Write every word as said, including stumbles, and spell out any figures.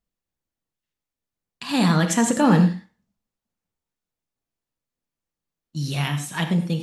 Hey Alex, how's it going? Yes, I've been thinking